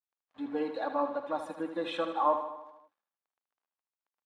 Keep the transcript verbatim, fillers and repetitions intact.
debate about the classification of